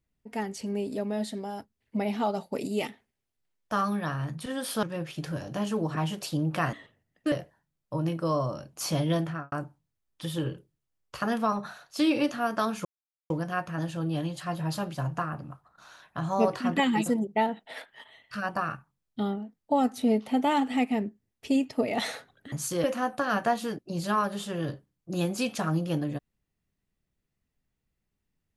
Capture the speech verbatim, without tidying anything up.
感情里有没有什么美好的回忆啊？当然，就是虽然被劈腿了，但是我还是挺感我那个前任他，就是他那方，其实因为他当时我跟他谈的时候年龄差距还算比较大的嘛，然有后他对他大还是于你大？他大，嗯，我去，他大他还敢劈腿啊？对他大，但是你知道，就是年纪长一点的人。